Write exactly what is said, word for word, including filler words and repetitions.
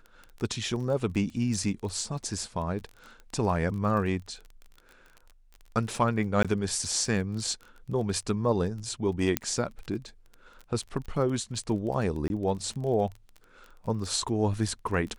that it shall never be easy or satisfied till I am married. And finding neither Mister Sims nor Mister Mullins will be accepted, has proposed Mister Wiley once more, on the score of his great